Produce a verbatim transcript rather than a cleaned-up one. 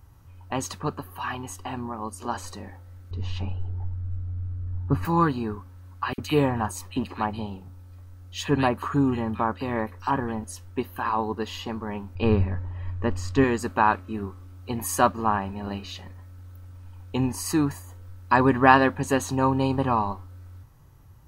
as to put the finest emerald's luster to shame. Before you, I dare not speak my name, should my crude and barbaric utterance befoul the shimmering air that stirs about you in sublime elation. In sooth, I would rather possess no name at all,